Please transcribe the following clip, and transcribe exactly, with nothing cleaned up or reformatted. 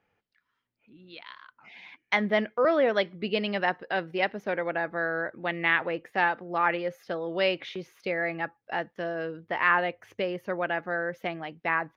Yeah. And then earlier, like, beginning of ep of the episode or whatever, when Nat wakes up, Lottie is still awake, she's staring up at the the attic space or whatever, saying, like, bad